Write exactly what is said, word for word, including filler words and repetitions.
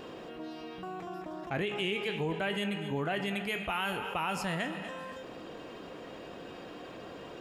अरे एक घोड़ा जिन घोड़ा जिनके पास पास है